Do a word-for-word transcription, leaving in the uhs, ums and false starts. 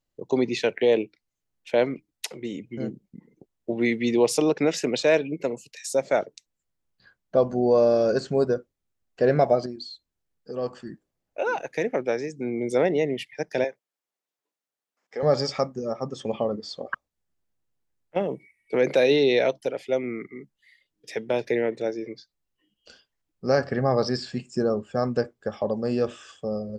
كوميدي شغال، فاهم؟ بي بي وبيوصل لك نفس المشاعر اللي انت المفروض تحسها فعلا. طب واسمه ايه ده؟ كريم عبد العزيز، ايه رايك فيه؟ اه كريم عبد العزيز من زمان يعني، مش محتاج كلام. كريم عبد العزيز حد حدث ولا حرج الصراحه. اه. طب انت ايه اكتر افلام بتحبها كريم عبد العزيز مثلا؟ لا، كريم عبد العزيز فيه كتير أوي. في عندك حرامية في